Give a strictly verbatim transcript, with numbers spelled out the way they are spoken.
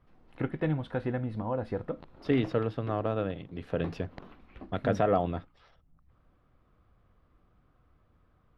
Creo que tenemos casi la misma hora, ¿cierto? Sí, solo es una hora de diferencia. Acá es a la una.